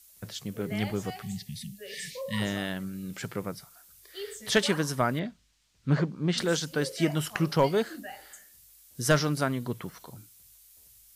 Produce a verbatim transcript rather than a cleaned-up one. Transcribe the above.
też nie, by, nie były w odpowiedni sposób e, przeprowadzone. Trzecie wyzwanie, my, myślę, że to jest jedno z kluczowych, zarządzanie gotówką.